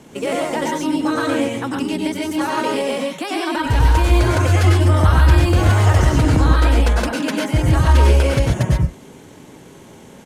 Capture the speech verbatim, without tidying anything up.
Yeah, gotta show me you want it, and we can get this thing started. Can't hear about talking, you go on it. Gotta show me you want it, and we can get this thing started.